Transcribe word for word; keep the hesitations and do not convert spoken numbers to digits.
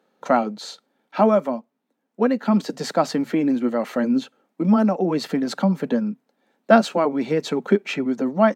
crowds. However, when it comes to discussing feelings with our friends, we might not always feel as confident. That's why we're here to equip you with the right